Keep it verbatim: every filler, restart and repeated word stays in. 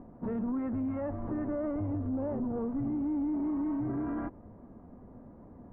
that with yesterday's memories